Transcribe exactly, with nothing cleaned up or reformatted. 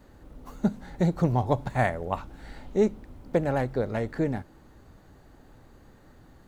คุณหมอก็แปลกว่ะเป็นอะไรเกิดอะไรขึ้นอ่ะ